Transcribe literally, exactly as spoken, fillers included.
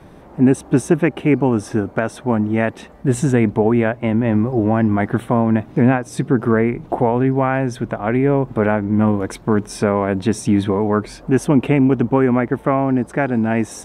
And this specific cable is the best one yet. This is a Boya M M one microphone. They're not super great quality-wise with the audio, but I'm no expert, so I just use what works. This one came with the Boya microphone. It's got a nice